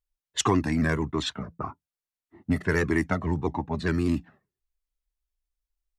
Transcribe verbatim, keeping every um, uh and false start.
z kontejneru do sklepa. Některé byly tak hluboko pod zemí,